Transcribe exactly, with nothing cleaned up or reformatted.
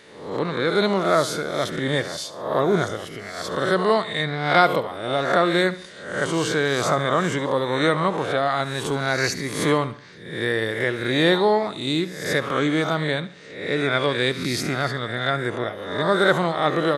Bueno, ya tenemos las, las primeras, algunas de las primeras. Por ejemplo, en Gátova, el alcalde Jesús eh, Salmerón y su equipo de gobierno pues ya han hecho una restricción eh, del riego y se prohíbe también el llenado de piscinas que no tengan depuradores. Tengo el teléfono al propio